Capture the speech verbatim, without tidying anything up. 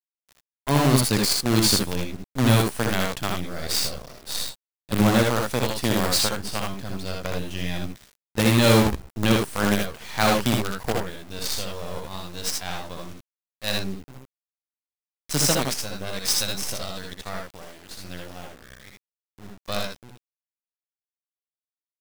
almost exclusively note for note Tony Rice solos. And whenever a fiddle tune or a certain song comes up at a jam, they know note for note how he recorded this solo on this album. And to some extent that extends to other guitar players in their library. But